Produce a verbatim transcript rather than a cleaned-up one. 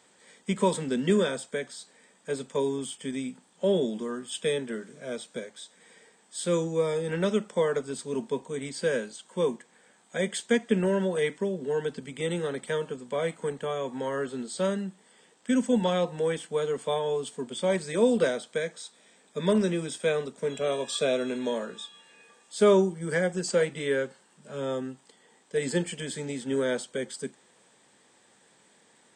He calls them the new aspects as opposed to the old or standard aspects. So uh, in another part of this little booklet he says, quote, I expect a normal April, warm at the beginning on account of the biquintile of Mars and the Sun. Beautiful, mild, moist weather follows, for besides the old aspects, among the new is found the quintile of Saturn and Mars. So you have this idea um, that he's introducing these new aspects. That